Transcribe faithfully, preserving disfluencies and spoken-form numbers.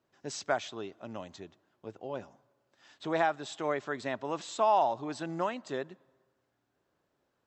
especially anointed with oil. So we have the story, for example, of Saul, who is anointed